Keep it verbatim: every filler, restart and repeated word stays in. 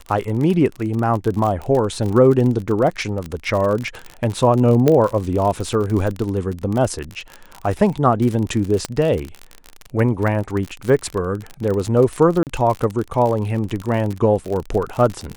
I immediately mounted my horse and rode in the direction of the charge, and saw no more of the officer who had delivered the message, I think not even to this day. When Grant reached Vicksburg, there was no further talk of recalling him to Grand Gulf or Port Hudson.